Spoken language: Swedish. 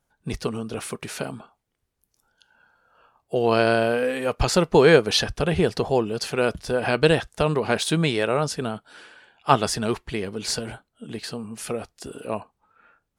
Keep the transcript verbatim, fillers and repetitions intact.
nittonhundrafyrtiofem. Och eh, jag passade på att översätta det helt och hållet, för att eh, här berättar han då, här summerar han sina, alla sina upplevelser liksom, för att ja,